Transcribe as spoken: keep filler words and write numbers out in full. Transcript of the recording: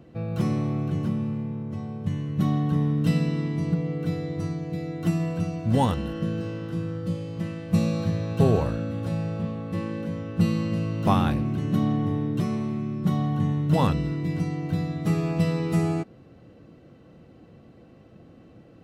One. Four. Five. One.